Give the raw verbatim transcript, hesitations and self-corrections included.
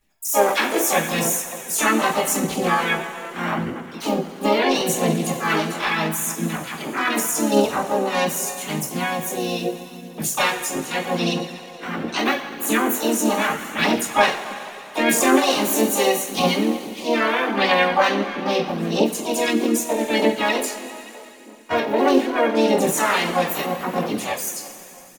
So at the surface, strong ethics in P R um, can very easily be defined as, you know, having honesty, openness, transparency, respect, integrity, um, and that sounds easy enough, right? But there are so many instances in P R where one may believe to be doing things for the greater good, but really who are we to decide what's in the public interest?